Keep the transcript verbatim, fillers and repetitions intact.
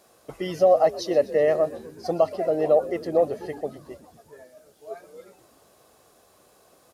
Le paysan à qui est la terre s'embarquait d'un élan étonnant de fécondité.